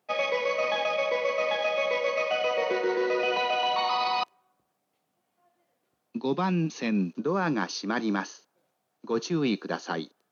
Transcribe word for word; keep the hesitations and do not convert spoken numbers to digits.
ごばん線ドアが閉まります。ご注意ください。